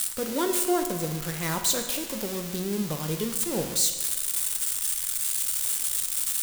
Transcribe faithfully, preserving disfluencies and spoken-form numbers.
but one-fourth of them, perhaps, are capable of being embodied in films.